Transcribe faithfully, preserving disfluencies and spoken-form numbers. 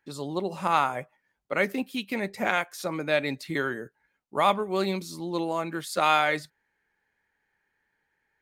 is a little high, but I think he can attack some of that interior. Robert Williams is a little undersized.